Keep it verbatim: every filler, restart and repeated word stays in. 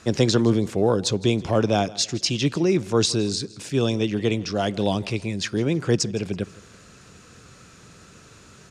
and things are moving forward. So being part of that strategically versus feeling that you're getting dragged along kicking and screaming creates a bit of a difference.